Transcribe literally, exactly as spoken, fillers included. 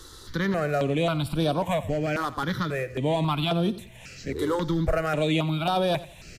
estreno en la Euroliga en Estrella Roja, jugaba era la pareja de, de Boban Marjanovic, eh, que luego tuvo un problema de rodilla muy grave.